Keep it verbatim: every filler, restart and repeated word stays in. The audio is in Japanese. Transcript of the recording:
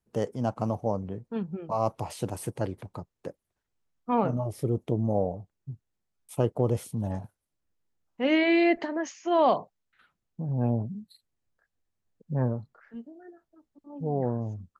て田舎の方にうんうん。バーッと走らせたりとかって、あはの、するともう最高ですね。い。ええ、楽しそう。うん、ね、車の方がいいな。そ